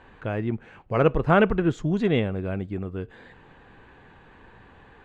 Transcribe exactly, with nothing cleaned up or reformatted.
കാര്യം വളരെ പ്രധാനപ്പെട്ടൊരു സൂചനയാണ് കാണിക്കുന്നത്.